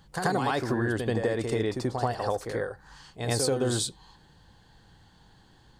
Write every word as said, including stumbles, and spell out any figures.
kind of my career has been dedicated to plant health care. And so there's